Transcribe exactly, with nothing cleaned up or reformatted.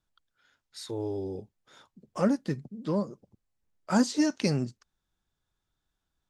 そう。あれってど、アジア圏